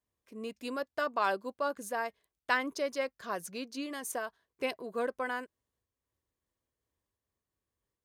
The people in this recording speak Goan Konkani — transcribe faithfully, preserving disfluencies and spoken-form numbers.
नितिमत्ता बाळगुपाक जाय तांचें जें खाजगी जीण आसा तें उघडपणान